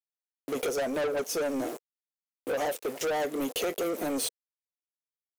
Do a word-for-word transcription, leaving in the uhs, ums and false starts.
because I know what's in there. You'll have to drag me kicking and